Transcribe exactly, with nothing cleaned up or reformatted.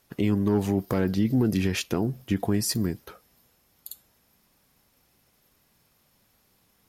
em um novo paradigma de gestão de conhecimento.